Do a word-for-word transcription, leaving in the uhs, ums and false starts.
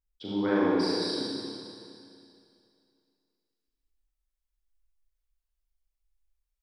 to railway system.